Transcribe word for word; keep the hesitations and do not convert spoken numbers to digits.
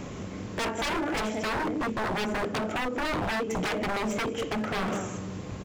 But some question if it was an appropriate way to get the message across.